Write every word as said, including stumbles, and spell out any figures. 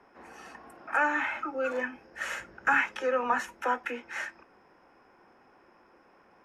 Ay, William. Ay, quiero más papi.